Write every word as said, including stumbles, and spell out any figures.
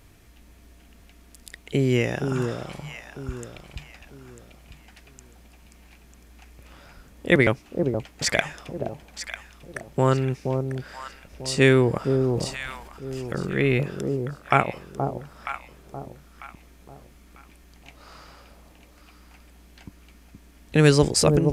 Yeah. Yeah. Yeah. Here we go. Here we go. Let's go. Let's go. One, one, two, two, three. Wow. Wow. Wow. Anyways, level seven.